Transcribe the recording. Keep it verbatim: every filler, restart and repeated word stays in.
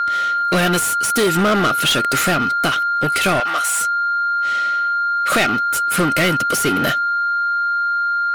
Och hennes styvmamma försökte skämta och kramas. Skämt funkar inte på Signe.